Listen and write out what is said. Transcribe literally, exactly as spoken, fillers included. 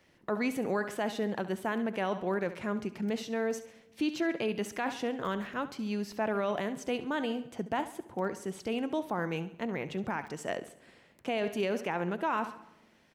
A recent work session of the San Miguel Board of County Commissioners featured a discussion on how to use federal and state money to best support sustainable farming and ranching practices. K O T O's Gavin McGough